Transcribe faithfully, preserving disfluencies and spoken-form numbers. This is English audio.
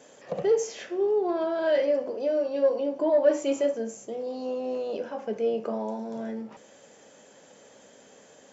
that's true what you you you you go overseas just to sleep half a day gone